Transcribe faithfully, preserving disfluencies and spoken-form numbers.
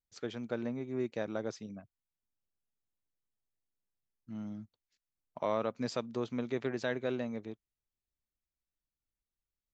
Discussion कर लेंगे कि ये केरला का सीन है। हम्म। और अपने सब दोस्त मिलके फिर डिसाइड कर लेंगे फिर।